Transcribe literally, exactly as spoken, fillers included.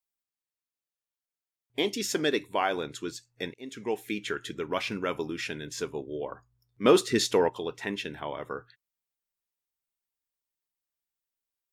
Anti-Semitic violence was an integral feature to the Russian Revolution and Civil War. Most historical attention, however,